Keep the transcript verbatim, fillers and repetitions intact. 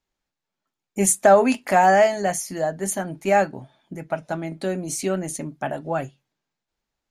Está ubicada en la ciudad de Santiago, departamento de Misiones, en Paraguay.